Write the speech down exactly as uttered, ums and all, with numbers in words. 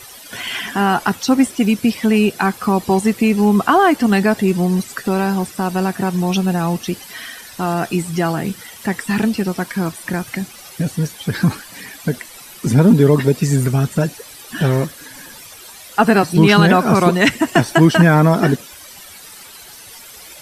A čo by ste vypichli ako pozitívum, ale aj to negatívum, z ktorého sa veľakrát môžeme naučiť uh, ísť ďalej? Tak zhrňte to tak v skratke. Ja si myslím, že tak zhrňte rok dvetisícdvadsať. Uh, a teraz nie len o korone. A slušne áno, ale